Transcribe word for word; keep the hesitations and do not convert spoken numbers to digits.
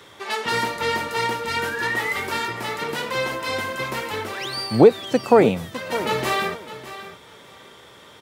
Whip the cream.